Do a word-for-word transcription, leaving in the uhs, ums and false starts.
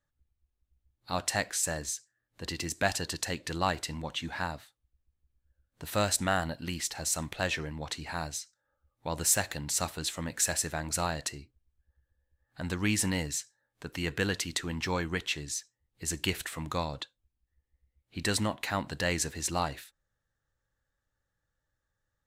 Our text says that it is better to take delight in what you have. The first man at least has some pleasure in what he has, while the second suffers from excessive anxiety. And the reason is that the ability to enjoy riches is a gift from God. He does not count the days of his life,